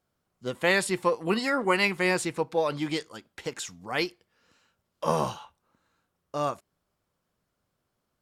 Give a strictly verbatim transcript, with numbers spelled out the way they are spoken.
The fantasy foot when you're winning fantasy football and you get like picks right, oh, uh,